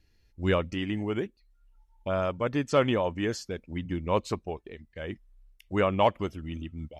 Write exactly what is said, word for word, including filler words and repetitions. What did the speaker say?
we are dealing with it. Uh, but it's only obvious that we do not support M K. We are not with relief and